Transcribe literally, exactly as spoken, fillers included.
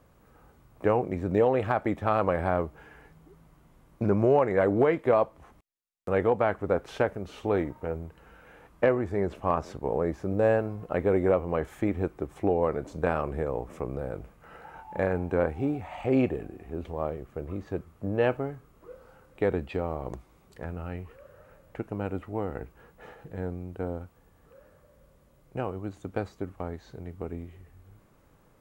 Don't, he said, the only happy time I have in the morning, I wake up and I go back for that second sleep and everything is possible. He said, and then I got to get up and my feet hit the floor and it's downhill from then. And uh, he hated his life, and he said, never get a job. And I took him at his word. And uh, no, it was the best advice anybody